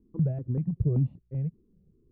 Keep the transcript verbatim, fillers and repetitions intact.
come back, make a push, and